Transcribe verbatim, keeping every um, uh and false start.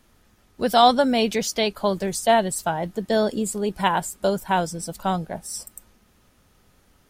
With all the major stakeholders satisfied, the bill easily passed both houses of Congress.